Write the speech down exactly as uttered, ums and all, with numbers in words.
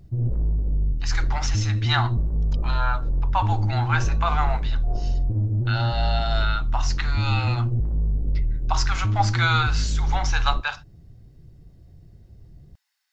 Est-ce que penser c'est bien? Euh, pas beaucoup, en vrai c'est pas vraiment bien. Euh, parce que parce que je pense que souvent c'est de la perte